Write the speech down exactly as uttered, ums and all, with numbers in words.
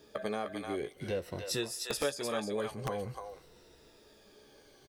and I'll be good. Definitely. Just especially when I'm away from home.